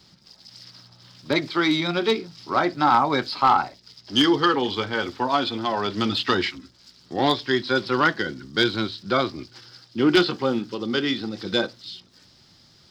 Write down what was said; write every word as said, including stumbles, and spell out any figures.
Big three unity, right now it's high. New hurdles ahead for Eisenhower administration. Wall Street sets a record. Business doesn't. New discipline for the middies and the cadets.